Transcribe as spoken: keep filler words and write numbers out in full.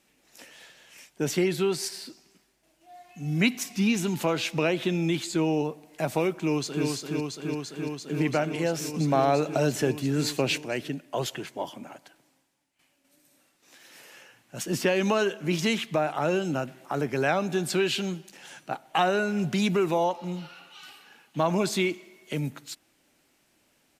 Dass Jesus mit diesem Versprechen nicht so erfolglos ist, los, los, los, los, wie beim ersten Mal, als er dieses Versprechen ausgesprochen hat. Das ist ja immer wichtig bei allen, hat alle gelernt inzwischen, bei allen Bibelworten. Man muss sie im